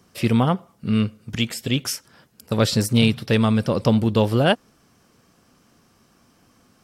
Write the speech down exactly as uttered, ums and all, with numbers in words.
firma, Brickstrix, to właśnie z niej tutaj mamy to, tą budowlę.